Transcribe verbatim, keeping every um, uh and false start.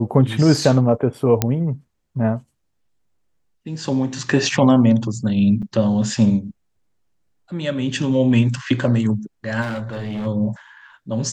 continue Isso. sendo uma pessoa ruim, né? Sim, são muitos questionamentos, né? Então, assim, a minha mente no momento fica meio bugada, e eu não